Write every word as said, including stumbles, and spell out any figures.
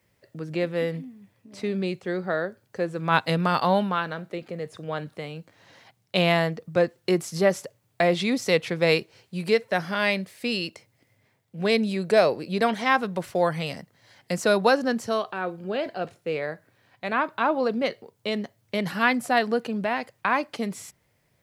was given yeah. to me through her, because in my, in my own mind, I'm thinking it's one thing. And, but it's just, as you said, Trevay, you get the hind feet when you go. You don't have it beforehand. And so it wasn't until I went up there, and I, I will admit, in, in hindsight, looking back, I can